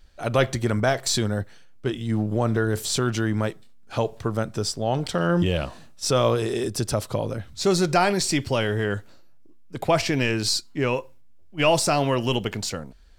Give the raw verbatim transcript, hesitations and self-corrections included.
I'd like to get him back sooner, but you wonder if surgery might help prevent this long term. Yeah. So it's a tough call there. So as a dynasty player here, the question is, you know, we all sound we're a little bit concerned.